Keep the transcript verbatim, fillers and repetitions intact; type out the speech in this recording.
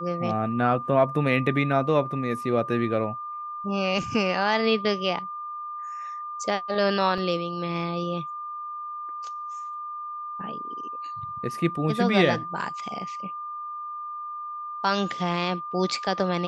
में। हाँ ना, अब तुम अब तुम एंट भी ना दो, अब तुम ऐसी बातें भी करो। और नहीं तो क्या। चलो नॉन लिविंग में है ये। भाई इसकी ये पूंछ तो भी है? गलत बात है ऐसे। पंख है, पूछ का तो मैंने